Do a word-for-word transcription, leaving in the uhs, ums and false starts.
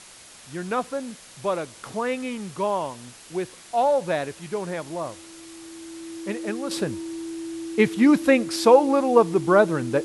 You're nothing but a clanging gong with all that if you don't have love. And, and listen, if you think so little of the brethren that